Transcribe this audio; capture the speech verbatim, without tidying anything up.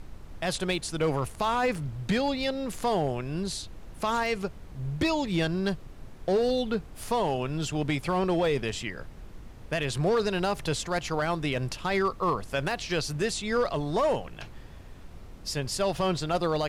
estimates that over five billion phones, five billion old phones will be thrown away this year. That is more than enough to stretch around the entire Earth, and that's just this year alone. Since cell phones and other electronic